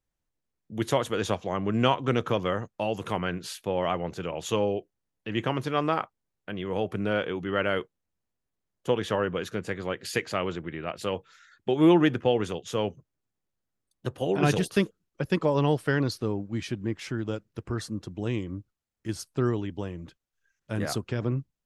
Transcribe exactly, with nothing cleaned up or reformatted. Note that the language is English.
we talked about this offline. We're not going to cover all the comments for I Want It All. So if you commented on that and you were hoping that it will be read out, totally sorry, but it's going to take us like six hours if we do that. So, but we will read the poll results. So the poll and results. I just think, I think all in all fairness, though, we should make sure that the person to blame is thoroughly blamed. And yeah. so, Kevin,